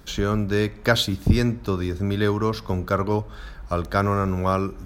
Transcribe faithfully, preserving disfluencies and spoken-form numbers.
de casi ciento diez mil euros con cargo al canon anual